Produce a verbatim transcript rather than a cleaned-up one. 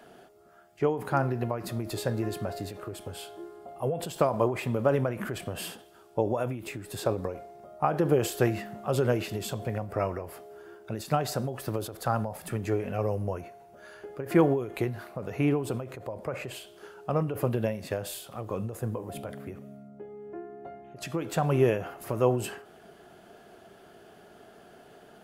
Joe have kindly invited me to send you this message at Christmas. I want to start by wishing you a very Merry Christmas, or whatever you choose to celebrate. Our diversity as a nation is something I'm proud of, and it's nice that most of us have time off to enjoy it in our own way. But if you're working, like the heroes that make up our precious and underfunded N H S, I've got nothing but respect for you. It's a great time of year for those